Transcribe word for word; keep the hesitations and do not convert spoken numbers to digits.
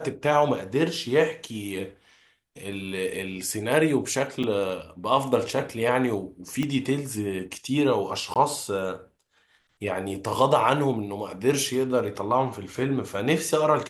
بتاعه ما قدرش يحكي ال- السيناريو بشكل بأفضل شكل يعني، وفي ديتيلز كتيرة وأشخاص يعني تغاضى عنهم إنه ما قدرش يقدر يطلعهم في الفيلم. فنفسي أقرأ